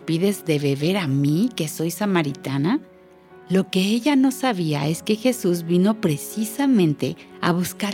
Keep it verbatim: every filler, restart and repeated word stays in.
¿pides de beber a mí, que soy samaritana? Lo que ella no sabía es que Jesús vino precisamente a buscar